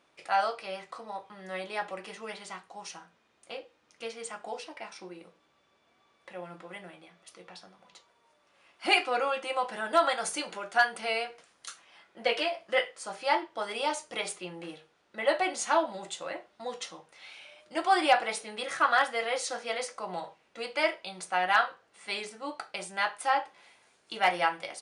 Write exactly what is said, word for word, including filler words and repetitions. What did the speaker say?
que es como, Noelia, ¿por qué subes esa cosa? ¿Eh? ¿Qué es esa cosa que has subido? Pero bueno, pobre Noelia, me estoy pasando mucho. Y por último, pero no menos importante, ¿de qué red social podrías prescindir? Me lo he pensado mucho, ¿eh? Mucho. No podría prescindir jamás de redes sociales como Twitter, Instagram, Facebook, Snapchat y variantes.